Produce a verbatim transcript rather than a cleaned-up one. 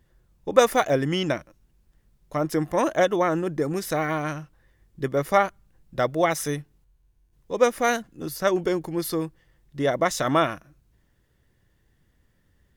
Wobefa Elmina. Kwantempɔn Edwan no da mu saa de bɛfa Daboase. Wobefa no sa benkum so de aba Sama.